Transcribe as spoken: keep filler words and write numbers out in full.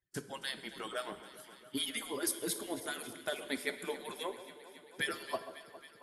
se pone en mi programa. Y digo, es, es como tal, tal un ejemplo gordo, pero